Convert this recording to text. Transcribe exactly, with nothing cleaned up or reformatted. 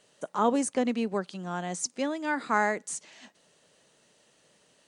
always going to be working on us, feeling our hearts,